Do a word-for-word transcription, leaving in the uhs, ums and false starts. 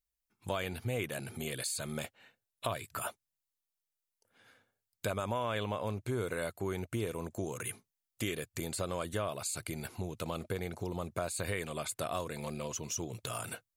Vain meidän mielessämme aika. Tämä maailma on pyöreä kuin pierun kuori. Tiedettiin sanoa Jaalassakin muutaman peninkulman päässä Heinolasta auringonnousun suuntaan.